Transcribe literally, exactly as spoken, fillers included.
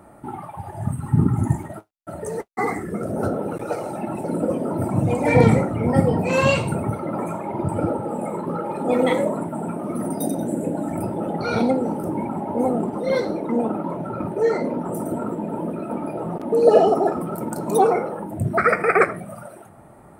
என்ன